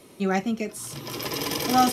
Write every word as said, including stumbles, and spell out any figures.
Anyway, I think it's, well,